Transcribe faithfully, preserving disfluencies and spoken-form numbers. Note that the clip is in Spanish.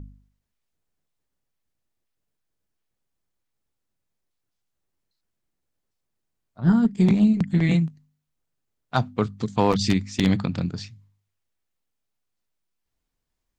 Ah, qué bien, qué bien. Ah, por, por favor, sí, sígueme contando, sí.